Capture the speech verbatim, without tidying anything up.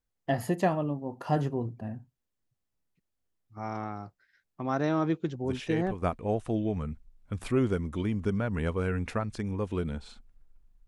ऐसे चावलों को खज बोलते हैं। हाँ, हमारे यहाँ भी कुछ The बोलते shape हैं। of that awful woman, and through them gleamed the memory of her entrancing loveliness.